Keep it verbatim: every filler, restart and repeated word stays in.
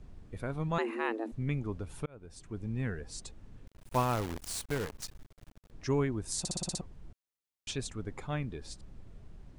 if ever my hand hath mingled the furthest with the nearest, fire with spirit, joy with sorrow, with the kindest,